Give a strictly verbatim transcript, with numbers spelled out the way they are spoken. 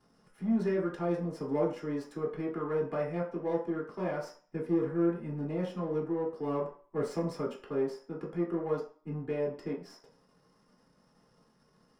Few's advertisements of luxuries to a paper read by half the wealthier class if he had heard in the National Liberal Club or some such place that the paper was in bad taste.